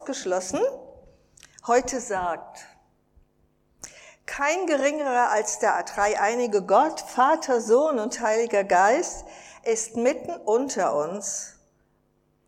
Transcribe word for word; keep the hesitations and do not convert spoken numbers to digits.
geschlossen, heute sagt: Kein geringerer als der dreieinige Gott, Vater, Sohn und Heiliger Geist, ist mitten unter uns